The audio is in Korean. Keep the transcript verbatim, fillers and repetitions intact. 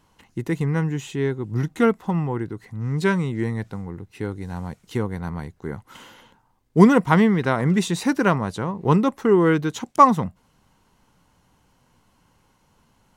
이때 김남주 씨의 그 물결 펌 머리도 굉장히 유행했던 걸로 기억이 남아, 기억에 남아 있고요. 오늘 밤입니다. 엠비씨 새 드라마죠. 원더풀 월드 첫 방송.